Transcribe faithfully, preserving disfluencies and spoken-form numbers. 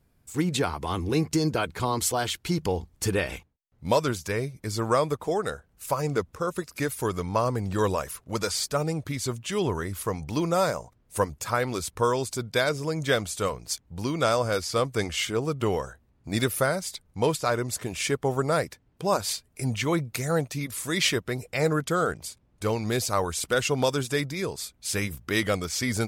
Free job on linkedin.com slash people today. Mother's Day is around the corner. Find the perfect gift for the mom in your life with a stunning piece of jewelry from Blue Nile. From timeless pearls to dazzling gemstones, Blue Nile has something she'll adore. Need it fast? Most items can ship overnight. Plus, enjoy guaranteed free shipping and returns. Don't miss our special Mother's Day deals. Save big on the season's